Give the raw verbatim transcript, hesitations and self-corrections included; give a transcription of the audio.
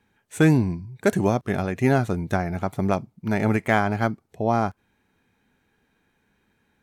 ซึ่งก็ถือว่าเป็นอะไรที่น่าสนใจนะครับสำหรับในอเมริกานะครับเพราะว่า